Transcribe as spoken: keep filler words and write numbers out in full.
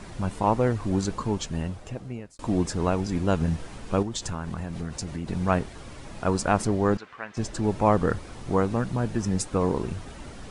My father, who was a coachman, kept me at school till I was eleven, by which time I had learned to read and write. I was afterwards apprenticed to a barber, where I learnt my business thoroughly.